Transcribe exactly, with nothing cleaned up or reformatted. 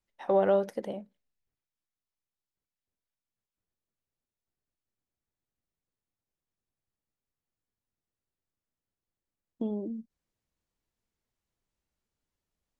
حوارات كده يعني. مم.